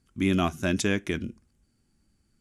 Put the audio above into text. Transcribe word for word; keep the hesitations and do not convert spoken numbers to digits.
being authentic and